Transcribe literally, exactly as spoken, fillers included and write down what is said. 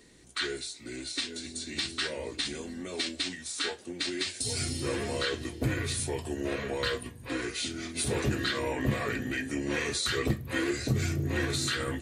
Restless, T T Raw, you don't know who you fucking with. Got my other bitch, fucking with my other bitch. Fucking all night, nigga, we ain't celibate. Nigga say I'm